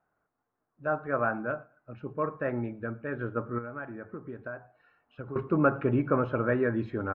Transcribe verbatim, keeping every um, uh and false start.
D'altra banda, el suport tècnic d'empreses de programari de propietat s'acostuma a adquirir com a servei addicional.